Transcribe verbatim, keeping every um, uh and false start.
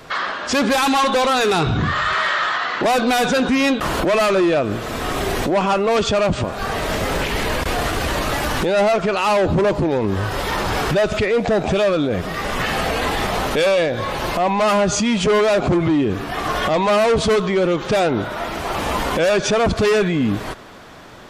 si fiican baan u dooranaynaa waad mahadsantihiin walaalayaal waxaa noo sharafa inaan halkan caawa kula kulano dadka intan tirada leeg ee ama ha sii joogaan kulmiye ama ha u soo diga rogtaan ee sharaftayadii